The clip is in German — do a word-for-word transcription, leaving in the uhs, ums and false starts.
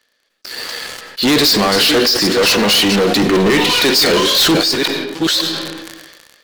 Jedes Mal schätzt die Waschmaschine die benötigte Zeit zu sehr.